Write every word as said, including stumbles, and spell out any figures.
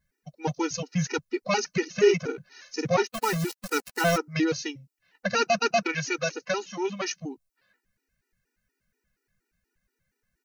uma posição física quase perfeita, você pode tomar isso pra ficar meio assim, aquela data de ansiedade, você ficar ansioso, mas, tipo,